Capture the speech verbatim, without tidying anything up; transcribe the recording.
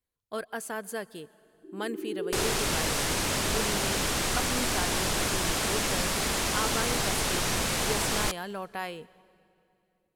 اور اساتذہ کے منفی رویے کے باعث انہوں نے اپنی تعلیم چھوڑ کر آبائی بستی یسنایا لوٹ آئے۔